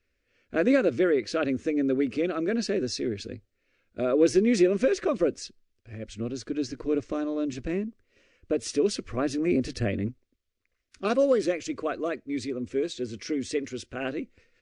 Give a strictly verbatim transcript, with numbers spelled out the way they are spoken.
Uh, the other very exciting thing in the weekend, I'm going to say this seriously, uh, was the New Zealand First Conference. Perhaps not as good as the quarterfinal in Japan, but still surprisingly entertaining. I've always actually quite liked New Zealand First as a true centrist party.